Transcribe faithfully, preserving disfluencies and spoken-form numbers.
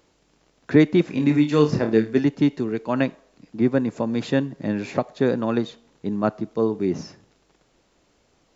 Creative individuals have the ability to reconnect given information and restructure knowledge in multiple ways.